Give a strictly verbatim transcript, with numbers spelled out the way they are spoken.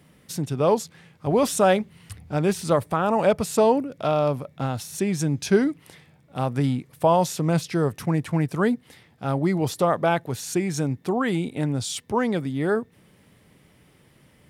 Listen to those. I will say uh, this is our final episode of uh, season two of the fall semester of twenty twenty-three. Uh, we will start back with season three in the spring of the year.